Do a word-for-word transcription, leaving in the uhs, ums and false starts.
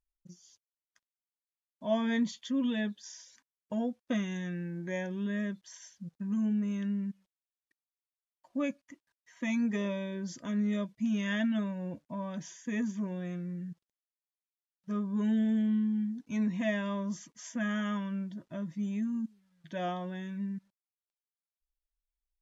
Orange tulips open their lips, blooming. Quick fingers on your piano are sizzling. The room inhales sound of you, darling.